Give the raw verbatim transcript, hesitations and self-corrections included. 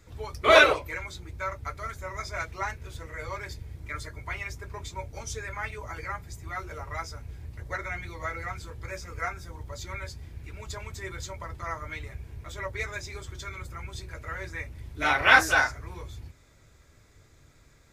Bueno. Queremos invitar a toda nuestra raza de Atlanta y los alrededores que nos acompañen este próximo once de mayo al gran festival de la raza. Recuerden, amigos, va a haber grandes sorpresas, grandes agrupaciones y mucha, mucha diversión para toda la familia. No se lo pierdan, sigan escuchando nuestra música a través de La Raza. Saludos.